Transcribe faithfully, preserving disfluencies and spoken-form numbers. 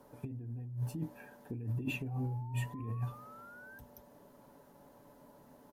est de même type que la déchirure musculaire.